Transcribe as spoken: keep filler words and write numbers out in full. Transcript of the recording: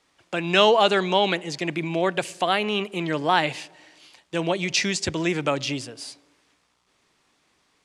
But no other moment is going to be more defining in your life than what you choose to believe about Jesus.